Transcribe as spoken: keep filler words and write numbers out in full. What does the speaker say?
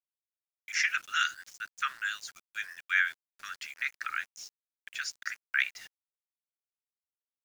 You should have learned that thumbnails with women wearing bulging necklines are just clickbait.